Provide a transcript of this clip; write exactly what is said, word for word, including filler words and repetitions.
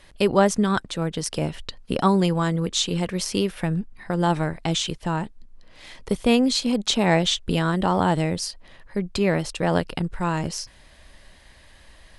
It was not George's gift, the only one which she had received from her lover, as she thought. The thing she had cherished beyond all others, her dearest relic and prize.